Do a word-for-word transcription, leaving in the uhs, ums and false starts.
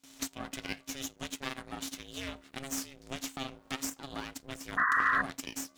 or to choose which matter most to you, and then see which phone best aligns with your priorities.